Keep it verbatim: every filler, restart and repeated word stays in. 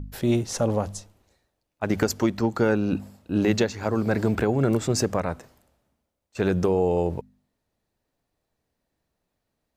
fi salvați. Adică spui tu că legea și harul merg împreună, nu sunt separate? Cele două